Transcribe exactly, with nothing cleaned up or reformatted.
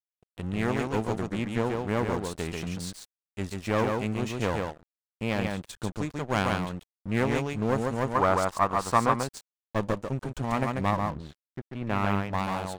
and nearly over the Reedville Railroad stations is Joe English Hill, and to complete the round, nearly north-northwest are the summits of the Punkatonic Mountains, fifty-nine miles